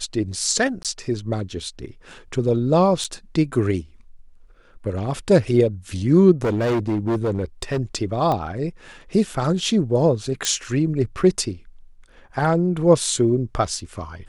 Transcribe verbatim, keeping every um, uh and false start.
incensed his Majesty to the last degree. But after he had viewed the lady with an attentive eye, he found she was extremely pretty, and was soon pacified.